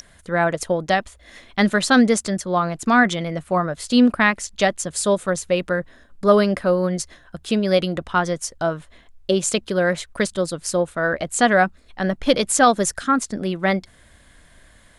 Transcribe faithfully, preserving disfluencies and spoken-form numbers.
throughout its whole depth, and for some distance along its margin in the form of steam cracks, jets of sulfurous vapor, blowing cones, accumulating deposits of acicular crystals of sulfur, et cetera, and the pit itself is constantly rent